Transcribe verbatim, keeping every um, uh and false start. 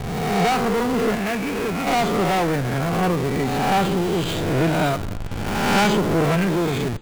دا خبرونه تاسو دا وایي تاسو اوس تاسو قرباني جوړ شي